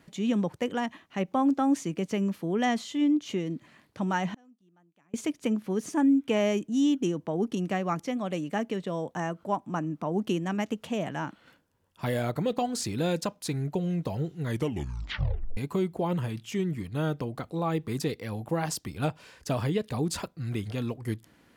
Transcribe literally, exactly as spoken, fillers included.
主要目的咧係幫當時嘅政府咧宣傳同埋向移民解釋政府新嘅醫療保健計劃，即係我哋而家叫做誒國民保健啦 Medicare 啦。係啊，咁啊當時咧執政工黨魏德倫社區關係專員咧杜格拉比即係 Al Grasby 啦，就喺一九七五年嘅六月